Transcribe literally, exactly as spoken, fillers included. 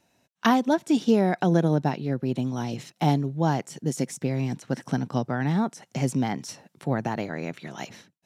I'd love to hear a little about your reading life and what this experience with clinical burnout has meant for that area of your life.